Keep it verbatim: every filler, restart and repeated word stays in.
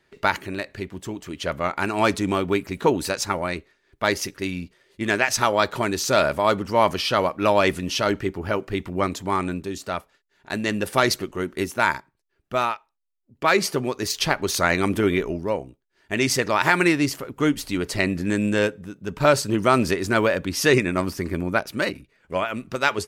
back and let people talk to each other, and I do my weekly calls. That's how I basically, you know, that's how I kind of serve. I would rather show up live and show people, help people one-to-one and do stuff. And then the Facebook group is that. But based on what this chap was saying, I'm doing it all wrong. And he said, like, how many of these groups do you attend? And then the, the, the person who runs it is nowhere to be seen. And I was thinking, well, that's me, right? Um, but that was